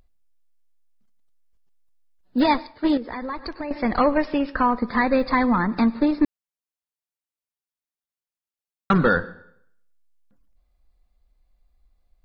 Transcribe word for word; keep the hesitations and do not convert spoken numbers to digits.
Yes, please. I'd like to place an overseas call to Taipei, Taiwan, and please... Number.